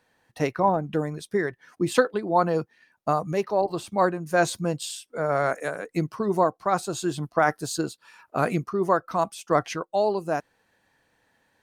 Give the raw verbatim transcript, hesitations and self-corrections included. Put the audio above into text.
take on during this period. We certainly want to uh, make all the smart investments, uh, uh, improve our processes and practices, uh, improve our comp structure, all of that.